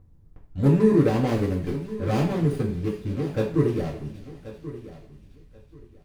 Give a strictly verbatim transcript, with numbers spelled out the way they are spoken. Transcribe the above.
முன்னூறு ராமாயணங்கள் ராமானுசன் இயற்றிய கட்டுரையாகும்.